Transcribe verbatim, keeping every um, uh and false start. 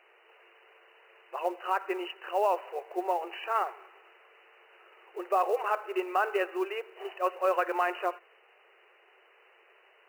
Warum tragt ihr nicht Trauer vor, Kummer und Scham? Und warum habt ihr den Mann, der so lebt, nicht aus eurer Gemeinschaft